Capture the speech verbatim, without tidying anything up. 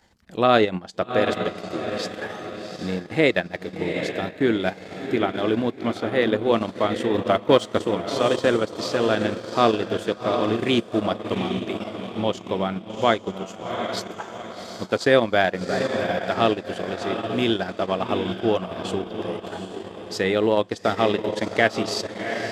laajemmasta perspektiivistä, niin heidän näkökulmastaan kyllä tilanne oli muuttumassa heille huonompaan suuntaan, koska Suomessa oli selvästi sellainen hallitus, joka oli riippumattomampi Moskovan vaikutusvallasta. Mutta se on väärin väittää, että hallitus olisi millään tavalla halunnut huonoja suhteita. Se ei ollut oikeastaan hallituksen käsissä